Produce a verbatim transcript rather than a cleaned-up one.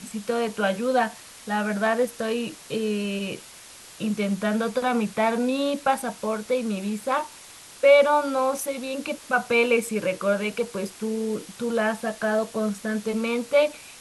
necesito de tu ayuda. La verdad estoy eh, intentando tramitar mi pasaporte y mi visa, pero no sé bien qué papeles y recordé que pues tú, tú la has sacado constantemente